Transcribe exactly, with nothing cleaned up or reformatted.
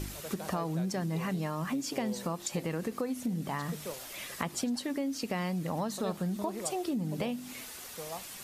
부터 운전을 하며 한 시간 수업 제대로 듣고 있습니다. 아침 출근 시간 영어 수업은 꼭 챙기는데